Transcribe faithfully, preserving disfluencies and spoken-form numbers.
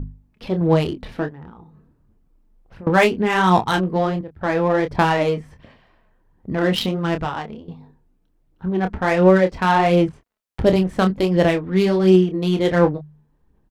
can wait for now. For right now, I'm going to prioritize nourishing my body. I'm going to prioritize putting something that I really needed or